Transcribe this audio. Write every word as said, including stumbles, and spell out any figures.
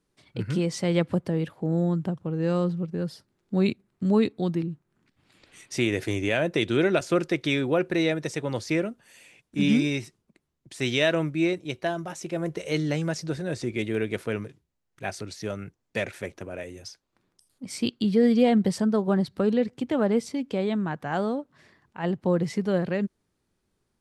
Y Ujú. que se haya puesto a vivir juntas, por Dios, por Dios. Muy, muy útil. Sí, definitivamente. Y tuvieron la suerte que igual previamente se conocieron Ujú. y se llevaron bien y estaban básicamente en la misma situación, así que yo creo que fue el- la solución perfecta para ellas. Sí, y yo diría, empezando con spoiler, ¿qué te parece que hayan matado al pobrecito de Ren?